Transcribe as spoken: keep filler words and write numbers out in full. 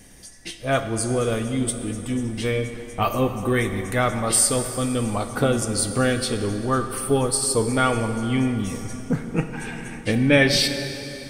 That was what I used to do, man. I upgraded, got myself under my cousin's branch of the workforce, so now I'm union. And that shit